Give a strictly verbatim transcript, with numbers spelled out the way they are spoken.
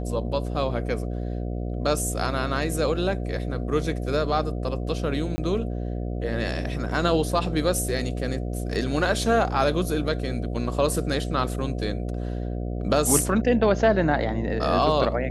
تظبطها وهكذا. بس انا انا عايز اقول لك احنا البروجكت ده بعد ال تلتاشر يوم دول، يعني احنا انا وصاحبي بس، يعني كانت المناقشه على جزء الباك اند، كنا خلاص اتناقشنا على الفرونت اند بس. والفرونت اند هو سهل، يعني دكتور اه